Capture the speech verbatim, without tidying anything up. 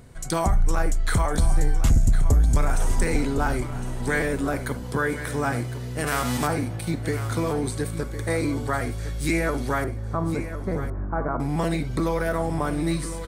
Dark like Carson, but I stay light. Red like a brake light, and I might keep it closed if the pay right. Yeah, right, I'm the king. I got money, blow that on my niece.